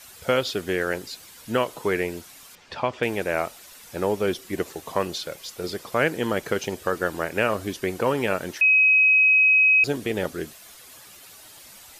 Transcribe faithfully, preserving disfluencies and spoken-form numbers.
perseverance, not quitting, toughing it out, and all those beautiful concepts. There's a client in my coaching program right now who's been going out and hasn't been able to